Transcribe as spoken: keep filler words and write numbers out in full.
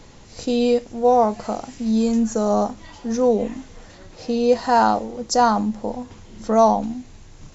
He walked in the room. He had jumped from